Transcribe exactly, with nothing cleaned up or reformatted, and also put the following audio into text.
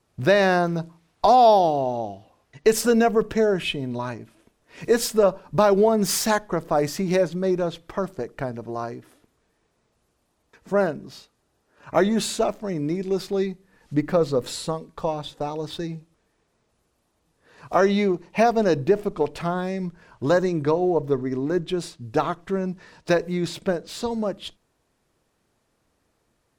than all. It's the never-perishing life. It's the by one sacrifice He has made us perfect kind of life. Friends, are you suffering needlessly because of sunk cost fallacy? Are you having a difficult time letting go of the religious doctrine that you spent so much